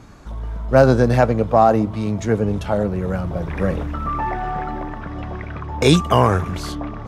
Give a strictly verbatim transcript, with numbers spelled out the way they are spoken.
rather than having a body being driven entirely around by the brain. Eight arms,